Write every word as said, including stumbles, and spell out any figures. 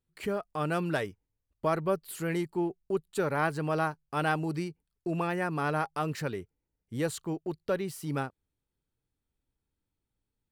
ख्य अनमलाई पर्वतश्रेणीको उच्च राजमला अनामुदी उमायामाला अंशले यसको उत्तरी सीमा